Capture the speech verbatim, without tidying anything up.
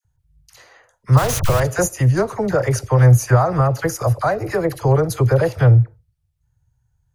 Meist reicht es, die Wirkung der Exponentialmatrix auf einige Vektoren zu berechnen.